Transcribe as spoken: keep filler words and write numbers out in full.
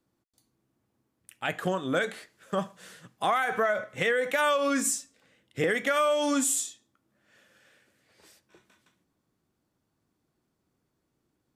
I can't look. All right, bro. Here it goes. Here it goes.